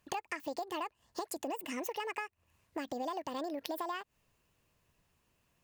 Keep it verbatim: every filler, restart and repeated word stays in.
Truck आफ्रिकेत धडप हे चितूनच घाम सुटला म्हाका. वाटेवेल्या लुटाऱ्यांनी लुटले जाल्यार